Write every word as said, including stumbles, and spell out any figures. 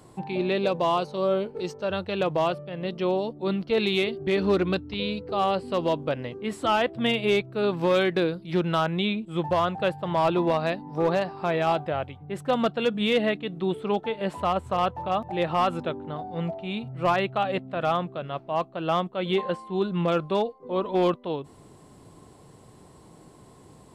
चमकीले लिबास और इस तरह के लिबास पहने जो उनके लिए बेहुरमती का सबब बने। इस आयत में एक वर्ड यूनानी जुबान का इस्तेमाल हुआ है, वो है हयादारी। इसका मतलब ये है कि दूसरों के एहसासात का लिहाज रखना, उनकी राय का एहतराम करना। पाक कलाम का ये असूल मर्दों और औरतों